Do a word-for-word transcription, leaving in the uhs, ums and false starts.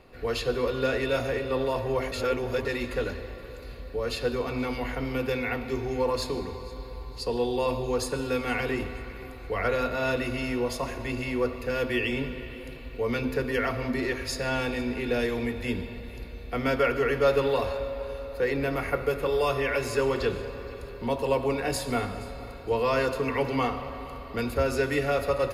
وأشهد أن لا إله إلا الله وحده لا شريك له وأشهد أن محمدًا عبده ورسوله صلى الله وسلم عليه وعلى آله وصحبه والتابعين ومن تبعهم بإحسان إلى يوم الدين. أما بعد عباد الله، فإن محبة الله عز وجل مطلب أسمى وغاية عظمى، من فاز بها فقد